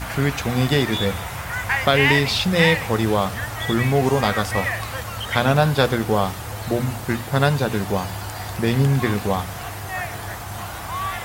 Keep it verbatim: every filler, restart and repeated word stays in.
그 종에게 이르되 빨리 시내의 거리와 골목으로 나가서 가난한 자들과 몸 불편한 자들과 맹인들과